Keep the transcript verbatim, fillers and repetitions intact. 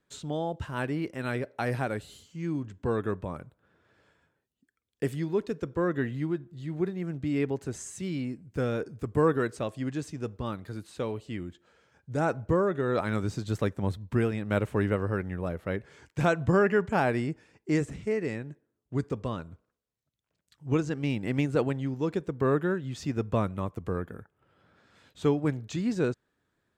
small patty and I, I had a huge burger bun. If you looked at the burger, you would you wouldn't even be able to see the the burger itself. You would just see the bun because it's so huge. That burger, I know this is just like the most brilliant metaphor you've ever heard in your life, right? That burger patty is hidden with the bun. What does it mean? It means that when you look at the burger, you see the bun, not the burger. So when Jesus